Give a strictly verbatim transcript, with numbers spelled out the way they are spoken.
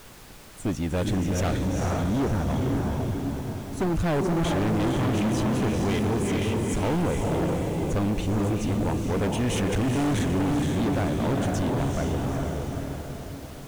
自己在陈旗下手下一夜大牢。宋太宗时年方十七岁的魏州刺史曹伟，曾凭自己广博的知识，成功使用以逸待劳之计两百多年。